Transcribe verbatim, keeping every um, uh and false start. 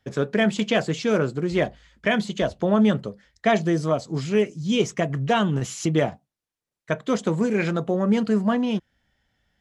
Вот прямо сейчас, еще раз, друзья, прямо сейчас, по моменту, каждый из вас уже есть как данность себя, как то, что выражено по моменту и в моменте.